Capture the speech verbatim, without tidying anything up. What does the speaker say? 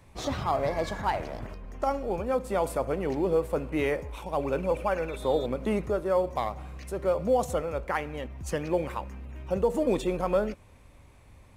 是好人还是坏人？当我们要教小朋友如何分别好人和坏人的时候，我们第一个就要把这个陌生人的概念先弄好。很多父母亲他们